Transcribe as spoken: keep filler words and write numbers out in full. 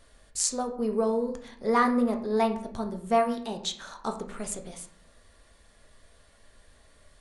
Slope we rolled, landing at length upon the very edge of the precipice.